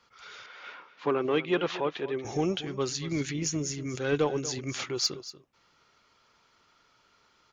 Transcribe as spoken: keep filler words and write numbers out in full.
Voller Neugierde folgt er dem Hund über sieben Wiesen, sieben Wälder und sieben Flüsse.